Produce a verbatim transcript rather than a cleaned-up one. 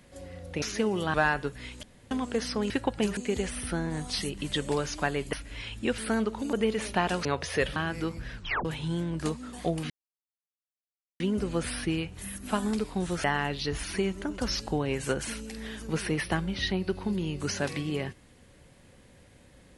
tem seu lado, que é uma pessoa que ficou pensando interessante e de boas qualidades, e observando como poder estar alguém observado, sorrindo, ouvindo você, falando com você, ser tantas coisas. Você está mexendo comigo, sabia?